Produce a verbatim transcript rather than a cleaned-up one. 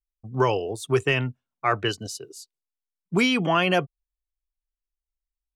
roles within our businesses. We wind up